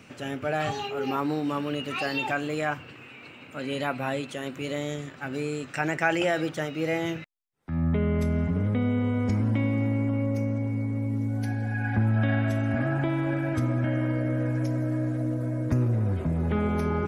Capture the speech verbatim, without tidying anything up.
चाय पड़ा है और मामू मामू ने तो चाय निकाल लिया और ये रहा भाई चाय पी रहे हैं। अभी खाना खा लिया, अभी चाय पी रहे हैं।